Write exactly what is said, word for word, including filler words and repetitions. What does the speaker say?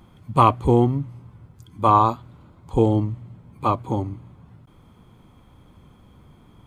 Bapom, ba, pom, bapom.